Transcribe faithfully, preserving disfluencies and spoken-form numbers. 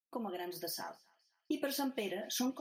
com a grans de sal. I per Sant Pere són